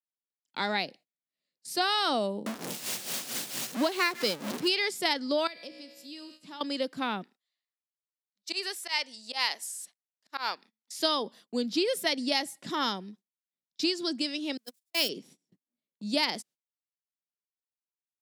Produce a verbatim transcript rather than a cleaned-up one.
All right. So what happened? Peter said, Lord, if it's you, tell me to come. Jesus said, yes, come. So when Jesus said, yes, come, Jesus was giving him the faith. Yes.